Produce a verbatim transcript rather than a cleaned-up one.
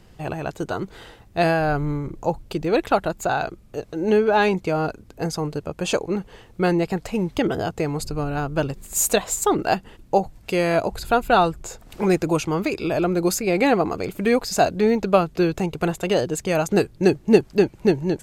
hela, hela tiden. Um, och det är väl klart att så här, nu är inte jag en sån typ av person, men jag kan tänka mig att det måste vara väldigt stressande. Och eh, också framförallt om det inte går som man vill, eller om det går segare än vad man vill. För du är också så här, du är inte bara att du tänker på nästa grej, det ska göras nu, nu, nu, nu, nu, nu.